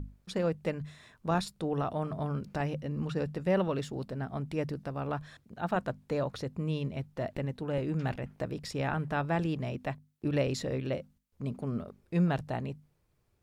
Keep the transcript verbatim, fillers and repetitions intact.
Museoiden vastuulla on, on, tai museoiden velvollisuutena on tietyllä tavalla avata teokset niin, että ne tulee ymmärrettäviksi ja antaa välineitä yleisöille niin kuin ymmärtää niitä